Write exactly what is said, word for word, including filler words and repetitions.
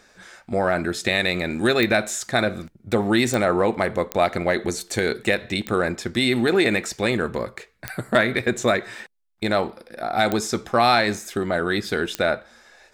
more understanding. And really, that's kind of the reason I wrote my book, Black and White, was to get deeper and to be really an explainer book, right? It's like, you know, I was surprised through my research that